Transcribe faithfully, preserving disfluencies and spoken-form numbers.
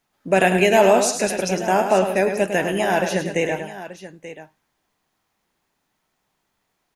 Berenguer d'Alòs que es presentava pel feu que tenia a Argentera.